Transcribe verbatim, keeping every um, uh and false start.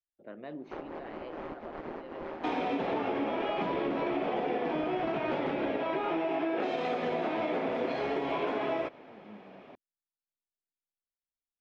Per me l'uscita è una batteria.